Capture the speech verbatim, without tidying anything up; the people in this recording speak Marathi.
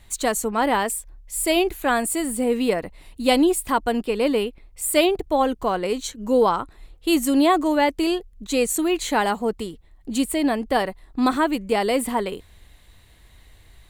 च्या सुमारास सेंट फ्रान्सिस झेवियर यांनी स्थापन केलेले सेंट पॉल कॉलेज, गोवा ही जुन्या गोव्यातील जेसुइट शाळा होती, जिचे नंतर महाविद्यालय झाले.